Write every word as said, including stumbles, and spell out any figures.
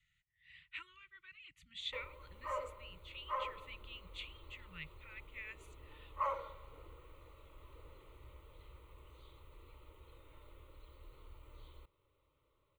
Hello, everybody. It's Michelle, and this is the Change Your Thinking, Change Your Life podcast.